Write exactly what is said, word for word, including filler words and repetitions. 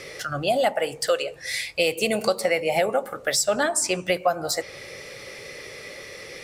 gastronomía en la prehistoria. Eh, tiene un coste de diez euros por persona, siempre y cuando se